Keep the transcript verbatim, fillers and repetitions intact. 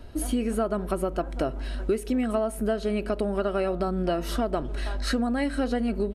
сегіз адам қаза тапты. Өскемен қаласында және Катонқарағай ауданында үш адам, Шемонаиха және